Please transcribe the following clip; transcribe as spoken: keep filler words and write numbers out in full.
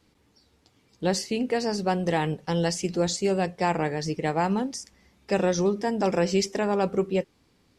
Les finques es vendran en la situació de càrregues i gravàmens que resulten del registre de la propietat.